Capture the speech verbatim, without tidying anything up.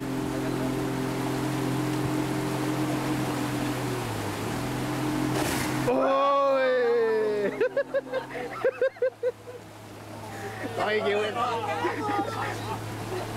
Ôi. Thôi kêu em.